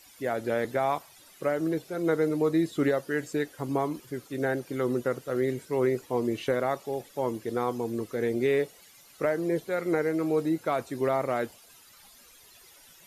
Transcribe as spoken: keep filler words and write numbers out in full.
किया जाएगा। Prime minister Narendra Modi Suryapet से खम्मम उनसठ किलोमीटर तवील फ्लोरिंग कौमी शहरा को कौम के नाम ममनू करेंगे। प्राइम मिनिस्टर नरेंद्र मोदी काचीगुड़ा राज